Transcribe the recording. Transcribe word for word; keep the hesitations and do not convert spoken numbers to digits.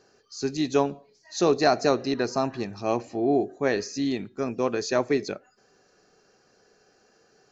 实际中，售价较低的商品和服务会吸引更多的消费者。